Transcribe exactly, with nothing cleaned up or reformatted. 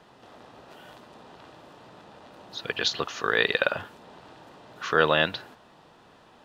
So I just look for a uh, for a land.